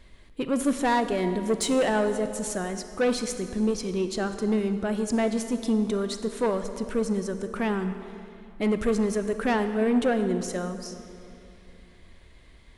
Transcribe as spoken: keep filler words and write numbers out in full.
It was the fag end of the two hours' exercise graciously permitted each afternoon by His Majesty King George the Fourth to prisoners of the Crown, and the prisoners of the Crown were enjoying themselves.